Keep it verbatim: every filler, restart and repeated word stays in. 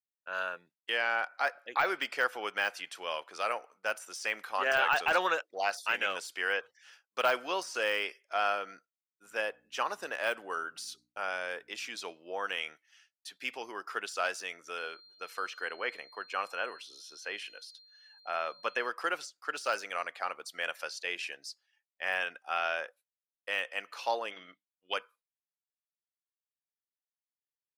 Um, yeah, I I would be careful with Matthew twelve because I don't. That's the same context. Yeah, I, I don't want to blaspheming the Spirit. But I will say um, that Jonathan Edwards uh, issues a warning to people who are criticizing the the First Great Awakening. Of course, Jonathan Edwards is a cessationist, uh, but they were criti- criticizing it on account of its manifestations and uh, and, and calling what